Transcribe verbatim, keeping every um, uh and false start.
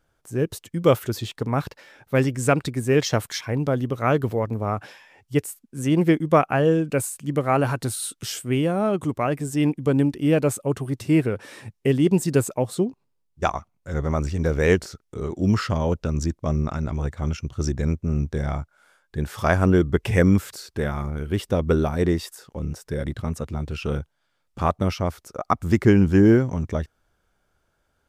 selbst überflüssig gemacht, weil die gesamte Gesellschaft scheinbar liberal geworden war. Jetzt sehen wir überall, das Liberale hat es schwer, global gesehen übernimmt eher das Autoritäre. Erleben Sie das auch so? Ja, äh, wenn man sich in der Welt äh, umschaut, dann sieht man einen amerikanischen Präsidenten, der den Freihandel bekämpft, der Richter beleidigt und der die transatlantische Partnerschaft abwickeln will und gleich